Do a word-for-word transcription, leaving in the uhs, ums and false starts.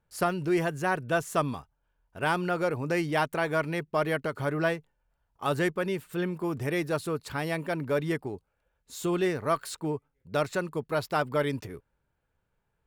सन् दुई हजार दससम्म रामनगर हुँदै यात्रा गर्ने पर्यटकहरूलाई अझै पनि फिल्मको धेरैजसो छायाङ्कन गरिएको सोले रक्सको दर्शनको प्रस्ताव गरिन्थ्यो।